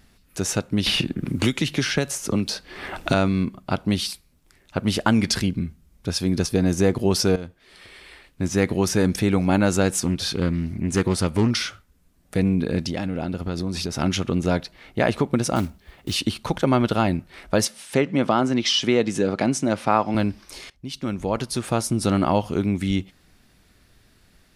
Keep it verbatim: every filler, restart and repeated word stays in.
das hat mich glücklich geschätzt und ähm, hat mich, hat mich angetrieben. Deswegen, das wäre eine sehr große, eine sehr große Empfehlung meinerseits und ähm, ein sehr großer Wunsch, wenn äh, die eine oder andere Person sich das anschaut und sagt, ja, ich gucke mir das an. Ich, ich gucke da mal mit rein. Weil es fällt mir wahnsinnig schwer, diese ganzen Erfahrungen nicht nur in Worte zu fassen, sondern auch irgendwie